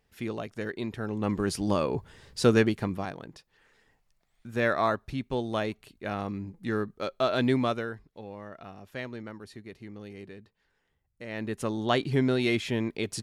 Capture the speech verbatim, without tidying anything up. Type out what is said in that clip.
feel like their internal number is low, so they become violent. There are people like um, your a, a new mother or uh, family members who get humiliated, and it's a light humiliation. It's